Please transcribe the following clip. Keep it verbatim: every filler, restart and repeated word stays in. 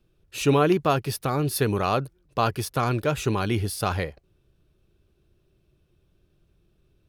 شمالی پاکستان سے مراد پاکستان کا شمالی حصہ ہے۔